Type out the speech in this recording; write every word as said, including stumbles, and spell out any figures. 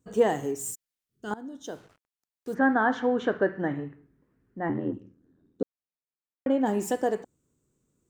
कधी आहेस? तानुचक, तुझा नाश होऊ शकत नाही. नाही तू नाहीसा करता